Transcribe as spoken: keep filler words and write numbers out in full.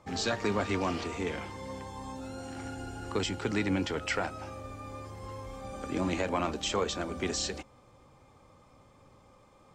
Exactly what he wanted to hear. Of course, you could lead him into a trap. But he only had one other choice, and that would be to sit